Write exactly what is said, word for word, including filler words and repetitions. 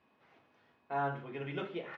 And we're going to be looking at